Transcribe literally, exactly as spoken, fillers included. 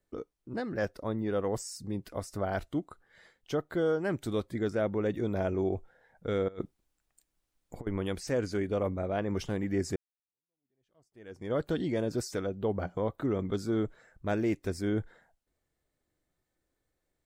nem lett annyira rossz, mint azt vártuk, csak nem tudott igazából egy önálló, hogy mondjam, szerzői darabbá válni, most nagyon idéző, és azt érezni rajta, hogy igen, ez össze lett dobálva a különböző, már létező